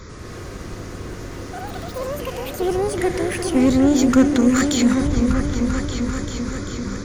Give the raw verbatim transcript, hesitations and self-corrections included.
Вернись к готовке. Вернись к готовке.